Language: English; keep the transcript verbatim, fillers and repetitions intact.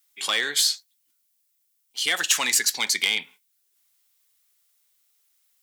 players, he averaged twenty-six points a game.